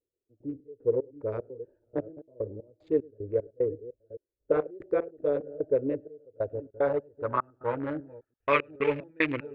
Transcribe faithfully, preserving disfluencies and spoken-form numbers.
کے فروغ کا اہم اور مؤثر ذریعہ ہے۔ تاریخ کا مطالعہ کرنے سے پتہ چلتا ہے کہ تمام قوموں اور گروہوں میں